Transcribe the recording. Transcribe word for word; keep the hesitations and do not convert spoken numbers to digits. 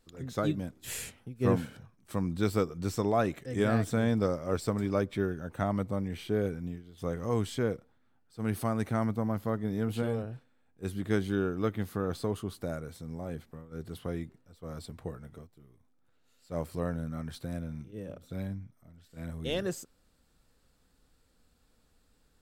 the excitement you, you from from just a just a like. Exactly. You know what I'm saying? The, or somebody liked your or comment on your shit, and you're just like, oh shit, somebody finally commented on my fucking. You know what I'm sure. saying? It's because you're looking for a social status in life, bro. That's why you, that's why it's important to go through self learning and understanding. Yeah, you know what I'm saying understanding who. And you it's.